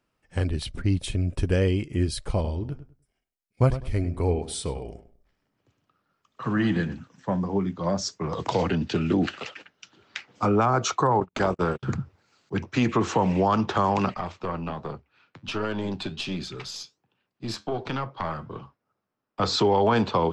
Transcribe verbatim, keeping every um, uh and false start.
And his preaching today is called, What Can Go So? A reading from the Holy Gospel according to Luke. A large crowd gathered, with people from one town after another, journeying to Jesus. He spoke in a parable. A sower went out